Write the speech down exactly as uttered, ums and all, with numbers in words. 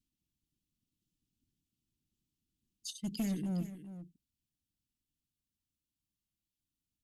Şeker, evet.